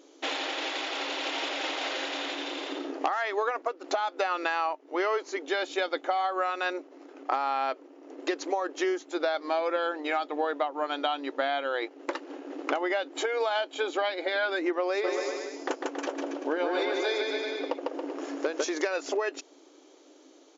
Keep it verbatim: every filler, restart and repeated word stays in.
All right, we're gonna put the top down now. We always suggest you have the car running. Uh, gets more juice to that motor, and you don't have to worry about running down your battery. Now we got two latches right here that you release. Real easy. Then she's got a switch